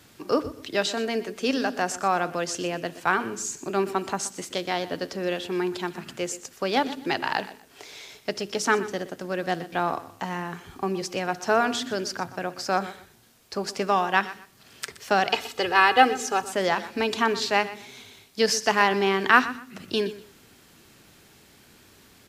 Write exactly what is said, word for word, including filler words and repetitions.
upp. Jag kände inte till att det här Skaraborgsleder fanns och de fantastiska guidade turer som man kan faktiskt få hjälp med där. Jag tycker samtidigt att det vore väldigt bra eh, om just Eva Törns kunskaper också togs tillvara för eftervärlden så att säga. Men kanske just det här med en app in